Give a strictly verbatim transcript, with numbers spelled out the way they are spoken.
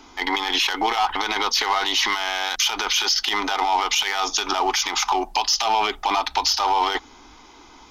Gminy Lisia Góra. Wynegocjowaliśmy przede wszystkim darmowe przejazdy dla uczniów szkół podstawowych, ponadpodstawowych.